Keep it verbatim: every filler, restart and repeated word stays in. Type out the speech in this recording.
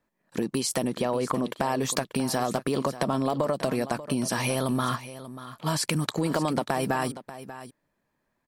rypistänyt ja oikonut päällystakkinsa alta pilkottavan laboratoriotakkinsa helmaa, laskenut kuinka monta päivää